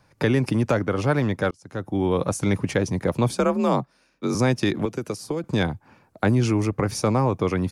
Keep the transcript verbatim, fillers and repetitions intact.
Коленки не так дрожали, мне кажется, как у остальных участников. Но все равно, знаете, вот эта сотня, они же уже профессионалы тоже, они